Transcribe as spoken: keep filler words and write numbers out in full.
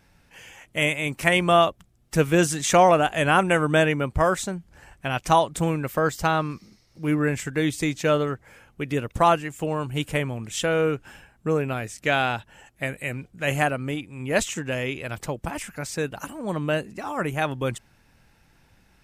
and, and came up to visit Charlotte, and I've never met him in person, and I talked to him the first time we were introduced to each other. We did a project for him. He came on the show, really nice guy, and, and they had a meeting yesterday, and I told Patrick, I said, I don't want to met, y'all already have a bunch of